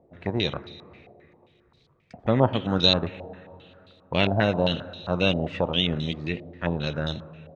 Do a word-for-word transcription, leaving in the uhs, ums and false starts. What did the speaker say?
كثيرة، فما حكم ذلك؟ وهل هذا أذان شرعي مجزئ عن الأذان